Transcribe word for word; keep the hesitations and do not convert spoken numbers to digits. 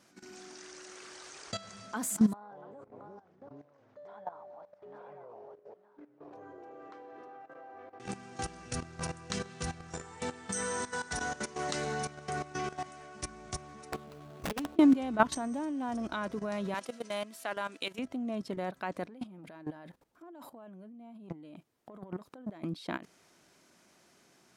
أسماء Hemde bakşandanlaryň ady we ýady bilen salam ezi dinleýijiler, gaderli hemranlar. Hal ahwalyňyz nähili? Gurgulukdyr da inşallah.